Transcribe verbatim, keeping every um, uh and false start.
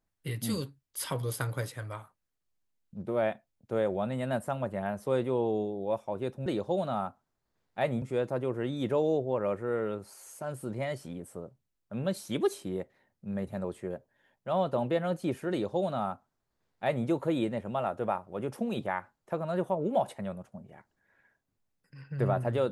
也嗯，就差不多三块钱吧。对对，我那年代三块钱，所以就我好些同事以后呢，哎，你们学他就是一周或者是三四天洗一次，我们洗不起，每天都去。然后等变成计时了以后呢，哎，你就可以那什么了，对吧？我就充一下，他可能就花五毛钱就能充一下。对吧？他就